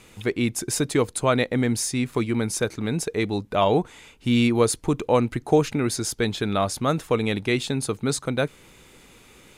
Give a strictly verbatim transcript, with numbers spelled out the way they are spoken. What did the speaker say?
Its City of Tshwane M M C for Human Settlements, Abel Dao. He was put on precautionary suspension last month following allegations of misconduct.